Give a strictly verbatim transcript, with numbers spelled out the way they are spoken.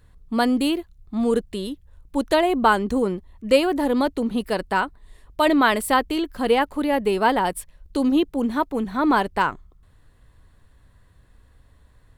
मंदिर, मूर्ती, पुतळे बांधून देवधर्म तुम्ही करता, पण माणसातील खऱ्याखुऱ्या देवालाच तुम्ही पुन्हा पुन्हा मारता.